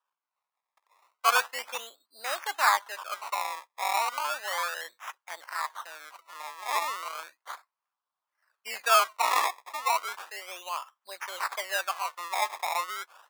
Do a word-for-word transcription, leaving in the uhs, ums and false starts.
But if we can make a practice of saying all my words and actions in alignment, you go back to what we truly want, which is to live a healthy lifestyle. We